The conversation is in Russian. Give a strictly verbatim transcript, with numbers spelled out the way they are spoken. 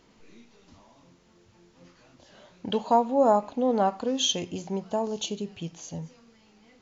духовое окно на крыше из металлочерепицы